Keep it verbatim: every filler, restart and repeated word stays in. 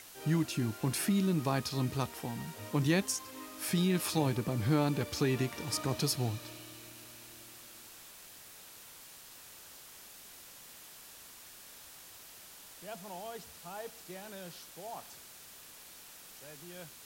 YouTube und vielen weiteren Plattformen. Und jetzt viel Freude beim Hören der Predigt aus Gottes Wort. Wer von euch treibt gerne Sport? Seid ihr